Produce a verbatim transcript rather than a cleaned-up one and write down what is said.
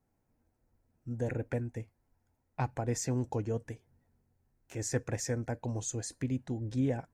De repente, aparece un coyote, que se presenta como su espíritu guía